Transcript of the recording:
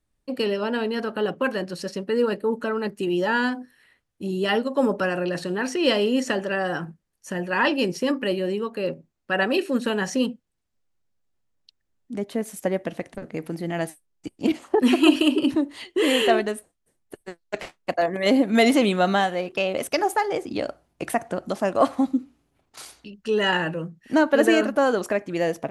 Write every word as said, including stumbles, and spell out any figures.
que le van a venir a tocar la puerta. Entonces siempre digo, hay que buscar una actividad y algo como para relacionarse y ahí saldrá, saldrá alguien siempre. Yo digo que para mí funciona así. De hecho, eso estaría perfecto que funcionara así. Sí, también es que también me, me dice mi mamá de que es que no sales y yo, exacto, no salgo. Y claro, No, pero sí he pero tratado de buscar actividades